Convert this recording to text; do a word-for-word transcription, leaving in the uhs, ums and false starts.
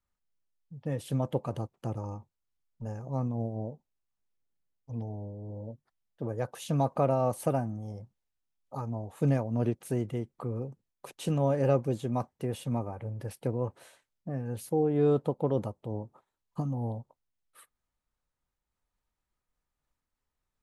で、島とかだったら、ね、あの、あの、例えば屋久島からさらに、あの、船を乗り継いでいく、口永良部島っていう島があるんですけど、えーそういうところだと、あの、